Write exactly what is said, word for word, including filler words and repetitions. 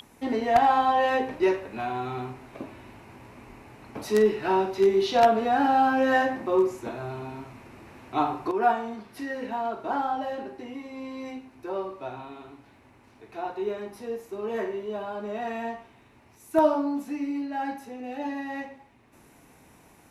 နေရတဲ့ယတနာချေဟာချေရှာမရတဲ့ပု္ပ္ပာအကိုယ်တိုင်ချေဟာဘာလဲမသိတော့ပါတခါတည်းချစ်ဆိုတဲ့နေရာနဲ့ဆုံးစီလိုက်ချင်တယ်